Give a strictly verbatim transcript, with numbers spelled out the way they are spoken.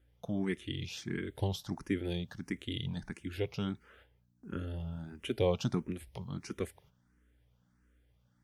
ku jakiejś konstruktywnej krytyki i innych takich rzeczy. Czy to, czy to, czy to w